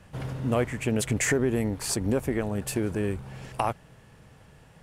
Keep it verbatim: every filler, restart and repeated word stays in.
Nitrogen is contributing significantly to the